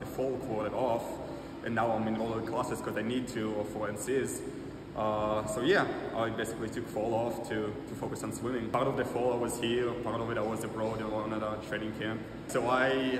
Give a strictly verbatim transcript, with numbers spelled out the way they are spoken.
full quoted off, and now I'm in all the classes because I need to for N Cs. Uh, so yeah, I basically took fall off to, to focus on swimming. Part of the fall I was here, part of it I was abroad on a training camp. So I